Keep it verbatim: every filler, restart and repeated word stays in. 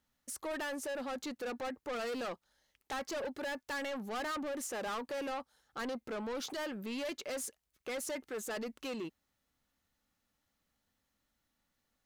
Disco dancer हो चित्रपट पळयलो. ताचे उपरांत ताणें वरांभर सराव केलो आनी प्रमोशनल व्हीएचएस कॅसेट प्रसारीत केली.